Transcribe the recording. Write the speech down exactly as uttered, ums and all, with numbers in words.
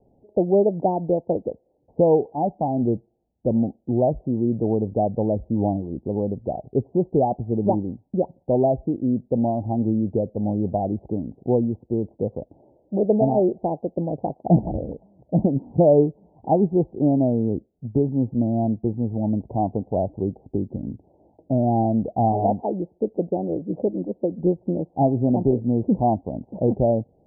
the Word of God their focus? So I find that the less you read the Word of God, the less you want to read the Word of God. It's just the opposite of right. eating. Yeah. The less you eat, the more hungry you get, the more your body screams. Well, your spirit's different. Well, the more and I eat chocolate, the more chocolate I want to eat. And so I was just in a businessman, businesswoman's conference last week speaking. And um, I love how you split the genders. You couldn't just say business. I was in a business conference, okay?